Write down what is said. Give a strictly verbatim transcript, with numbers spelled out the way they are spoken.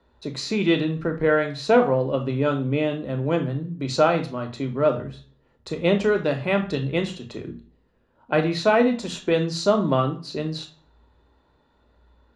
succeeded in preparing several of the young men and women, besides my two brothers, to enter the Hampton Institute, I decided to spend some months in